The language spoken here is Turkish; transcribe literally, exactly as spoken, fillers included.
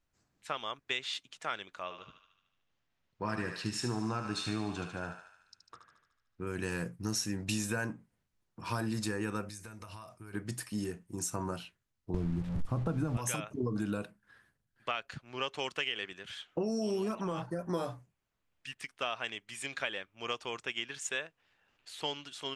Tamam. Beş. iki tane mi kaldı? Var ya kesin onlar da şey olacak ha. Böyle nasıl diyeyim bizden hallice ya da bizden daha böyle bir tık iyi insanlar olabilir. Hatta bizden vasat Aga da olabilirler. bak, Murat Orta gelebilir. Oo, Onu yapma yapma. bir tık daha, hani bizim kalem Murat Orta gelirse son